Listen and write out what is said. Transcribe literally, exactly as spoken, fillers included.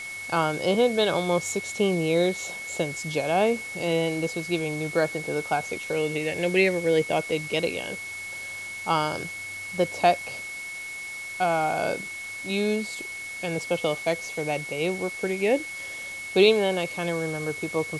Um, it had been almost sixteen years since Jedi, and this was giving new breath into the classic trilogy that nobody ever really thought they'd get again. Um, the tech uh, used and the special effects for that day were pretty good, but even then I kind of remember people complaining